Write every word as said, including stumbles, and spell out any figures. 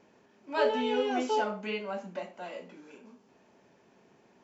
what do you wish your brain was better at doing